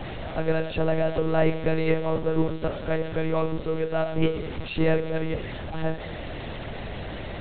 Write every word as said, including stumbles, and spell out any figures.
अगर अच्छा लगा तो लाइक करिए और ज़रूर सब्सक्राइब करिए और दूसरों के साथ भी शेयर करिए।